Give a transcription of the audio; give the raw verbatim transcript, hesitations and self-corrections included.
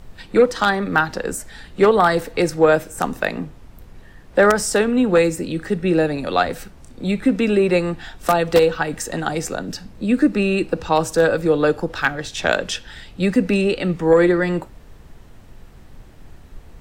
Your time matters. Your life is worth something. There are so many ways that you could be living your life. You could be leading five-day hikes in Iceland. You could be the pastor of your local parish church. You could be embroidering